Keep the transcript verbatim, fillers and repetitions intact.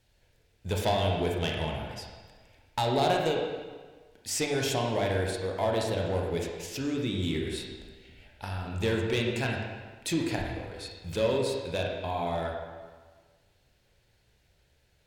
the following with my own eyes. A lot of the singer-songwriters or artists that I've worked with through the years, um, there have been kind of two categories. Those that are